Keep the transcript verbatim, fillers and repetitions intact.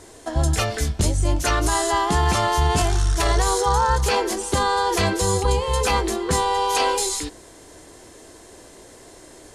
Missing from my life, and I walk in the sun and the wind and the rain.